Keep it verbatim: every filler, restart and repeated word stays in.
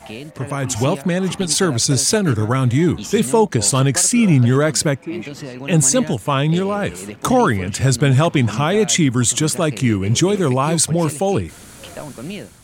provides wealth management services centered around you. They focus on exceeding your expectations and simplifying your life. Corient has been helping high achievers just like you enjoy their lives more fully.